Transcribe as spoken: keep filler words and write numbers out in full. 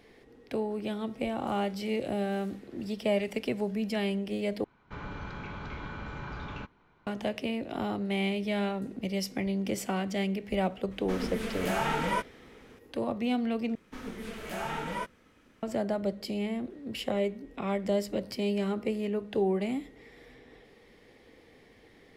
तो यहाँ पे आज आ, ये कह रहे थे कि वो भी जाएंगे, या तो कहा था कि आ, मैं या मेरे हस्बैंड इनके साथ जाएंगे, फिर आप लोग तोड़ सकते हो। तो अभी हम लोग इन बहुत ज़्यादा बच्चे हैं, शायद आठ दस बच्चे हैं यहाँ पे, ये लोग तोड़ रहे हैं।